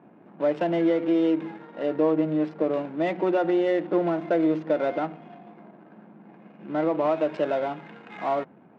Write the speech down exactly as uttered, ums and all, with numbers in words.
वैसा नहीं है कि दो दिन यूज़ करो। मैं खुद अभी ये टू मंथ्स तक यूज़ कर रहा था, मेरे को बहुत अच्छा लगा। और